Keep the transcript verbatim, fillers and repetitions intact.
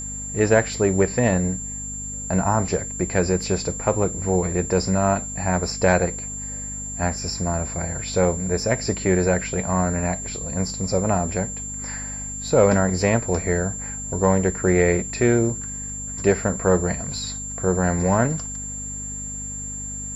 is actually within an object, because it's just a public void. It does not have a static access modifier. So this execute is actually on an actual instance of an object. So in our example here, we're going to create two different programs. Program one